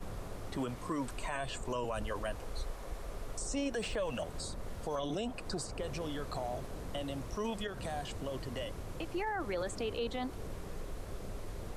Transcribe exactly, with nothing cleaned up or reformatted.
to improve cash flow on your rentals. See the show notes for a link to schedule your call and improve your cash flow today. If you're a real estate agent,